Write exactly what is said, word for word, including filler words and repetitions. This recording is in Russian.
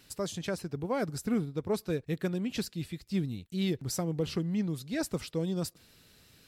Достаточно часто это бывает, гастролируют это просто экономически эффективней. И самый большой минус гестов, что они нас...